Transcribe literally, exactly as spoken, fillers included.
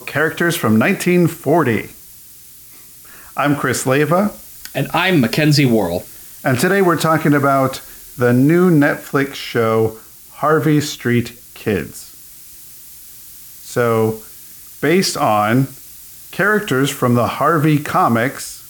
Characters from nineteen forty. I'm Chris Leva. And I'm Mackenzie Worrell. And today we're talking about the new Netflix show, Harvey Street Kids. So, based on characters from the Harvey comics,